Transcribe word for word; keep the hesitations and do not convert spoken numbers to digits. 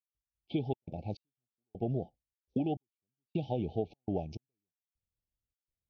最后把它切成胡萝卜末，胡萝卜切好以后放入碗中备用。